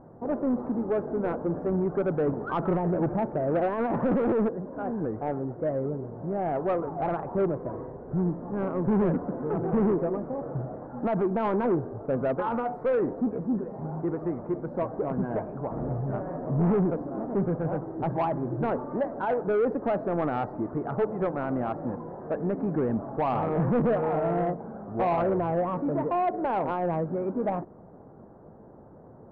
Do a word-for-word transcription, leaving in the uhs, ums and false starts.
A lot of things could be worse than that, than saying you've got a big... I could have had a little pet there, but I'm Exactly. That would be scary, wouldn't it? Yeah, well... I'd have had to kill myself. Yeah, oh, good. Kill myself? No, but no one knows. Says that, but... Ah, that's true. Keep it secret. Keep it secret. Keep the socks down there. That's, that's why I did. No, I, there is a question I want to ask you, Pete. I hope you don't mind me asking this. But Nikki Graham, why? Why? Oh, you know, it happened. She's a hard mouth. I know, it did happen.